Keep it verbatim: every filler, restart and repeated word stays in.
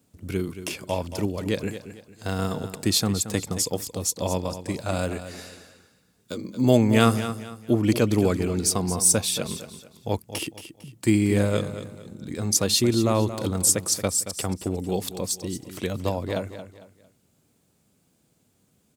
bruk av droger. Eh, och det kännetecknas oftast av att det är många olika droger under samma session. Och det en så här chill-out eller en sexfest kan pågå oftast i flera dagar.